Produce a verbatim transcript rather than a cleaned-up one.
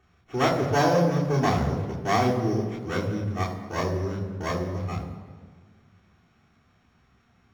Throughout the following one hundred miles, the five wolves gradually got farther and farther behind.